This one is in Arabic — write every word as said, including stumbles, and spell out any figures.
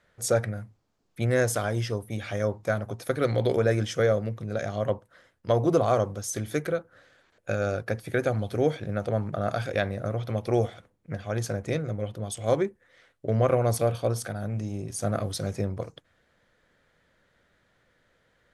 ساكنة، في ناس عايشة وفي حياة وبتاع. أنا كنت فاكر الموضوع قليل شوية وممكن نلاقي عرب. موجود العرب، بس الفكرة آه كانت فكرتي عن مطروح، لأن طبعا أنا أخ... يعني أنا رحت مطروح من حوالي سنتين لما رحت مع صحابي، ومرة وأنا صغير خالص كان عندي سنة أو سنتين برضه.